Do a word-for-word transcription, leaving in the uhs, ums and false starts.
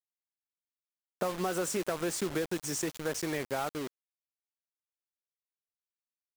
Mas assim, talvez se o Bento dezesseis tivesse negado